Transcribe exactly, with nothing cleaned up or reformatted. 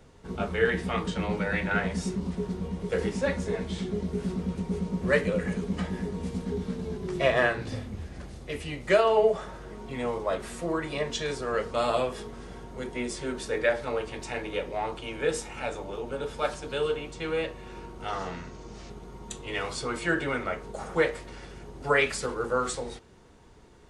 A very functional, very nice thirty-six inch regular hoop. And if you go, you know, like forty inches or above with these hoops, they definitely can tend to get wonky. This has a little bit of flexibility to it. Um, you know, so if you're doing like quick breaks or reversals,